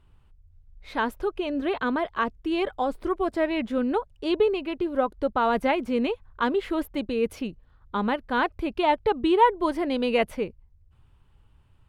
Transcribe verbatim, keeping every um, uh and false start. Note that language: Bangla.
স্বাস্থ্যকেন্দ্রে আমার আত্মীয়ের অস্ত্রোপচারের জন্য এবি নেগেটিভ রক্ত পাওয়া যায় জেনে আমি স্বস্তি পেয়েছি। আমার কাঁধ থেকে একটা বিরাট বোঝা নেমে গেছে।